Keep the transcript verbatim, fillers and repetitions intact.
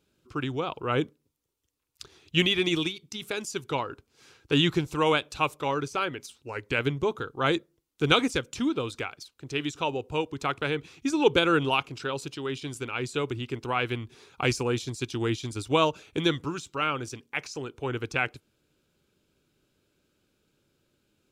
pretty well, right? You need an elite defensive guard that you can throw at tough guard assignments, like Devin Booker, right? The Nuggets have two of those guys. Kentavious Caldwell-Pope, we talked about him. He's a little better in lock and trail situations than I S O, but he can thrive in isolation situations as well. And then Bruce Brown is an excellent point of attack